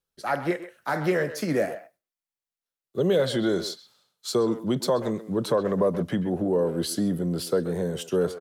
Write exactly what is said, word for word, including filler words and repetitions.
I get, I guarantee that. Let me ask you this. So we talking, we're talking about the people who are receiving the secondhand stress.